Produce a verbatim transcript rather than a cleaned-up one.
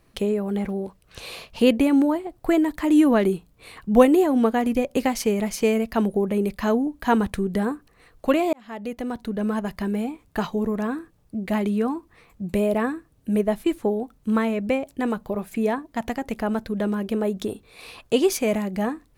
keyonerwo. Hĩndĩ ĩmwe kwĩna kariũa-rĩ, mbwe nĩyaumagarire ĩgaceracere kamũgũnda-inĩ kau ka matunda kũrĩa yahandĩte matunda ma thakame, kahũrũra, ngario, mbera, mĩthabibũ, maembe na makorobia gatagatĩ ka matunda mangĩ maingĩ. Ĩgĩceranga